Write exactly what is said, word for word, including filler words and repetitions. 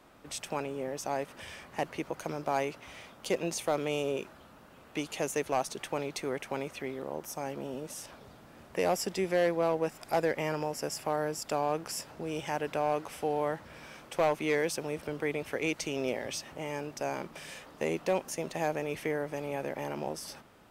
twenty years. I've had people come and buy kittens from me because they've lost a twenty-two or twenty-three year old Siamese. They also do very well with other animals as far as dogs. We had a dog for twelve years and we've been breeding for eighteen years, and um, they don't seem to have any fear of any other animals.